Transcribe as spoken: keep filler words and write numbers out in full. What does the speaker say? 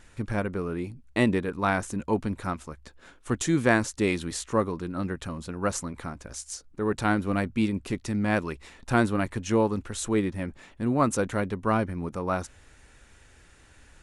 compatibility ended at last in open conflict. For two vast days we struggled in undertones and wrestling contests. There were times when I beat and kicked him madly, times when I cajoled and persuaded him, and once I tried to bribe him with the last